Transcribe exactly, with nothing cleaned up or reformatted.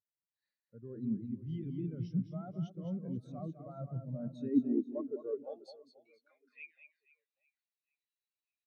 Waardoor in, in de bieren minder zoetwater stroomt en het zoutwater vanuit zee makkelijker landt.